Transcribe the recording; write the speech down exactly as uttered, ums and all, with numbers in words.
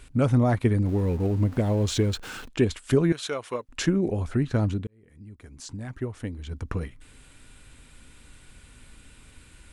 Nothing like it in the world. Old McDowell says, just fill yourself up two or three times a day and you can snap your fingers at the plate.